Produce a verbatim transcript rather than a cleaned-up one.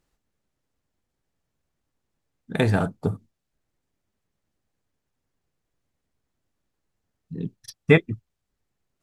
Esatto. Sì.